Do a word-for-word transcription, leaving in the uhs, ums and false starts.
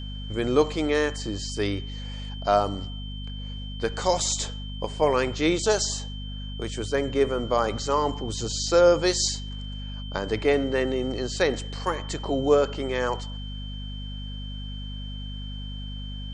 we've been looking at is the um, the cost of following Jesus, which was then given by examples of service, and again then in, in a sense practical working out